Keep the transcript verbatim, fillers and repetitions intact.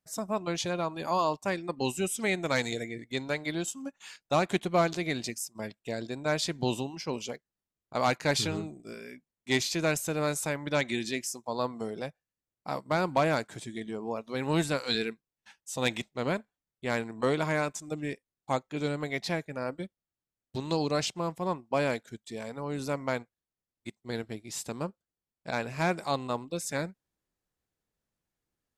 Sen falan böyle şeyler anlıyor. Ama altı aylığında bozuyorsun ve yeniden aynı yere gel yeniden geliyorsun ve daha kötü bir halde geleceksin belki. Geldiğinde her şey bozulmuş olacak. Abi Hı hı. arkadaşların e, geçtiği derslere ben sen bir daha gireceksin falan böyle. Abi ben bayağı kötü geliyor bu arada. Benim o yüzden önerim sana gitmemen. Yani böyle hayatında bir farklı döneme geçerken abi bununla uğraşman falan bayağı kötü yani. O yüzden ben gitmeni pek istemem. Yani her anlamda sen